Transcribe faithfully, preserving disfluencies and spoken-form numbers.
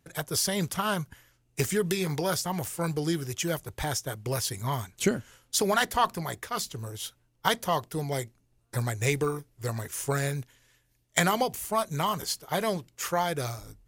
At the same time, if you're being blessed, I'm a firm believer that you have to pass that blessing on. Sure. So when I talk to my customers, I talk to them like they're my neighbor, they're my friend, and I'm upfront and honest. I don't try to